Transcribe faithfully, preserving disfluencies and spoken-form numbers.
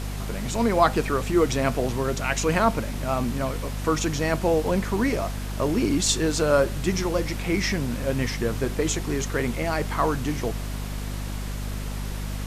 So let me walk you through a few examples where it's actually happening. Um, you know, first example in Korea, Elise is a digital education initiative that basically is creating A I-powered digital